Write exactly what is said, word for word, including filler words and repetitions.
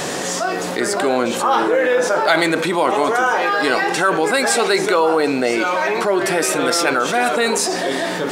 is going through, I mean, the people are going through, you know, terrible things, so they go and they protest in the center of Athens.